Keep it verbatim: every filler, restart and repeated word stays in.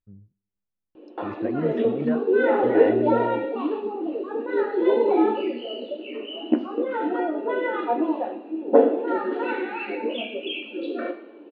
إمم. مش لاقيين اسمه إيه ده، يعني